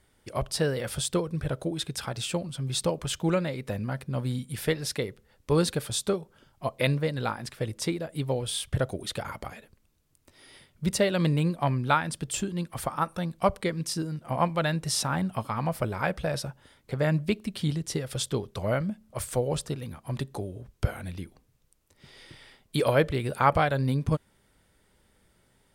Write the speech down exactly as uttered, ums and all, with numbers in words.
Vi er optaget af at forstå den pædagogiske tradition, som vi står på skuldrene af i Danmark, når vi i fællesskab både skal forstå og anvende legens kvaliteter i vores pædagogiske arbejde. Vi taler med Ning om legens betydning og forandring op gennem tiden, og om hvordan design og rammer for legepladser kan være en vigtig kilde til at forstå drømme og forestillinger om det gode børneliv. I øjeblikket arbejder Ning på